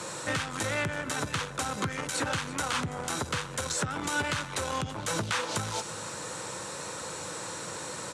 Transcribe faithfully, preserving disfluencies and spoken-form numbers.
Время побыть одному, самое то.